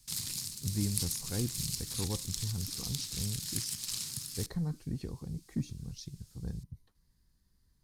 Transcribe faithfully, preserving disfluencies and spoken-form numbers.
Wem das Reiben der Karotten per Hand zu anstrengend ist, der kann natürlich auch eine Küchenmaschine verwenden.